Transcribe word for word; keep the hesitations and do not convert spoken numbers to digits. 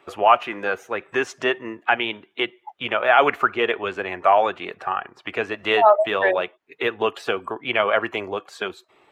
was watching this, like this didn't, I mean, it, you know, I would forget it was an anthology at times because it did oh, feel great. like it looked so, you know, everything looked so